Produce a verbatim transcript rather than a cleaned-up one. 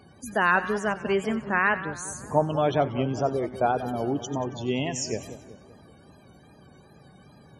Os dados apresentados. Como nós já havíamos alertado na última audiência,